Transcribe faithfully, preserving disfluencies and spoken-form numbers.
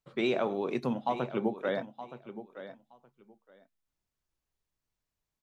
في ايه او ايه طموحاتك لبكره يعني؟